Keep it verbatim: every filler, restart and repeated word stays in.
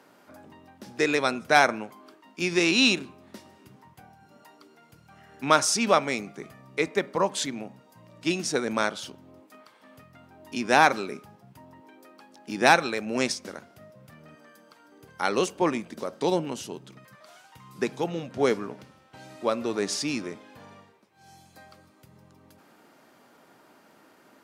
de levantarnos y de ir masivamente este próximo quince de marzo y darle, y darle muestra a los políticos, a todos nosotros, de cómo un pueblo, cuando decide